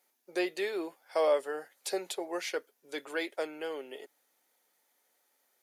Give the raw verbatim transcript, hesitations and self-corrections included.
They do, however, tend to worship the Great Unknown.